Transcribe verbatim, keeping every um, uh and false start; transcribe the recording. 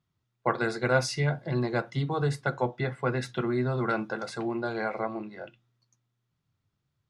Por desgracia, el negativo de esta copia fue destruido durante la Segunda Guerra Mundial.